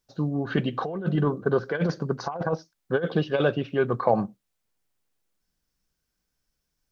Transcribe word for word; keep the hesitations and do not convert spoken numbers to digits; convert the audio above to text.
du für die Kohle, die du, für das Geld, das du bezahlt hast, wirklich relativ viel bekommen.